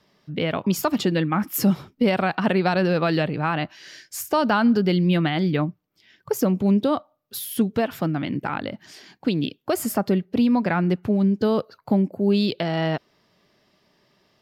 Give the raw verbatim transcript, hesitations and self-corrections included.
Vero, mi sto facendo il mazzo per arrivare dove voglio arrivare, sto dando del mio meglio. Questo è un punto super fondamentale. Quindi questo è stato il primo grande punto con cui eh,